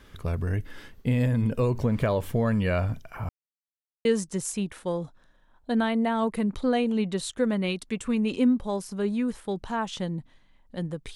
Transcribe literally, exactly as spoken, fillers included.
Library in Oakland, California. Uh, is deceitful, and I now can plainly discriminate between the impulse of a youthful passion and the